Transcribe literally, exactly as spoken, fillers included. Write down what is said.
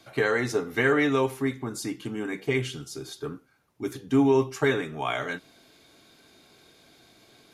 carries a very low-frequency communication system with dual trailing wire and